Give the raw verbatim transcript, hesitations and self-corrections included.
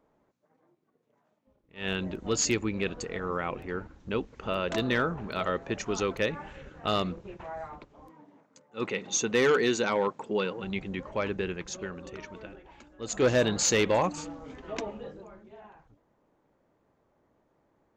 And let's see if we can get it to error out here. Nope, uh, didn't error. Our pitch was okay. Um, okay, so there is our coil, and you can do quite a bit of experimentation with that. Let's go ahead and save off.